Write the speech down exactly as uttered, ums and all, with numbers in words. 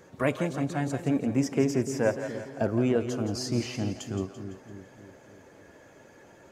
Breaking, sometimes I think in this case it's a, a real transition to